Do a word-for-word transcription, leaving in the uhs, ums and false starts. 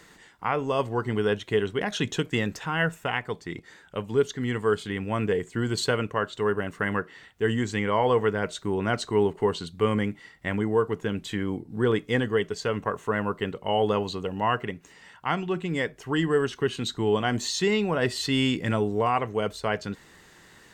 I love working with educators. We actually took the entire faculty of Lipscomb University in one day through the seven-part StoryBrand framework. They're using it all over that school, and that school, of course, is booming, and we work with them to really integrate the seven-part framework into all levels of their marketing. I'm looking at Three Rivers Christian School, and I'm seeing what I see in a lot of websites, and